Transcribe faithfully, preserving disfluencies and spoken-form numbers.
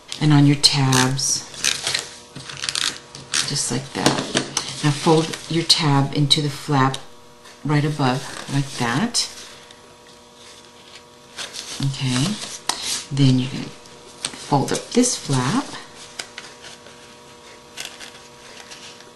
and on your tabs, just like that. Now fold your tab into the flap right above, like that. Okay, then you can fold up this flap,